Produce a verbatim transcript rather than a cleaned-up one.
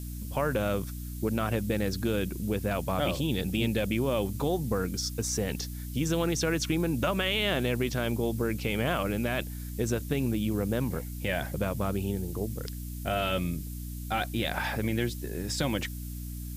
part of would not have been as good without Bobby oh. Heenan. The N W O, Goldberg's ascent. He's the one who started screaming, "The Man," every time Goldberg came out, and that is a thing that you remember yeah. about Bobby Heenan and Goldberg. Um, uh, yeah, I mean, there's so much